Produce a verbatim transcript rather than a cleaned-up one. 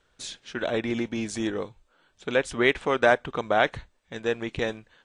should ideally be zero. So let's wait for that to come back, and then we can